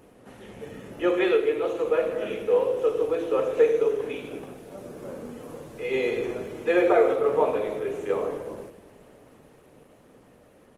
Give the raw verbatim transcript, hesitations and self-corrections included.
Io credo che il nostro partito, sotto questo aspetto qui, eh, deve fare una profonda riflessione.